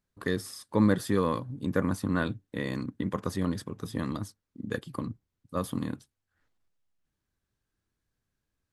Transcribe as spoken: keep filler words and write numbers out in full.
que es comercio internacional en importación y exportación más de aquí con Estados Unidos.